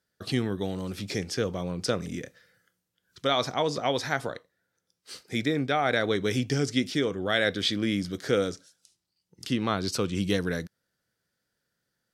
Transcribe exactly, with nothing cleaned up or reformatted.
humor going on if you couldn't tell by what I'm telling you yet. But I was I was I was half right. He didn't die that way, but he does get killed right after she leaves because, keep in mind, I just told you he gave her that.